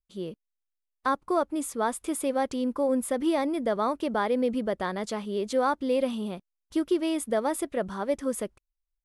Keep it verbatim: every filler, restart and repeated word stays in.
चाहिए। आपको अपनी स्वास्थ्य सेवा टीम को उन सभी अन्य दवाओं के बारे में भी बताना चाहिए जो आप ले रहे हैं, क्योंकि वे इस दवा से प्रभावित हो सकते हैं।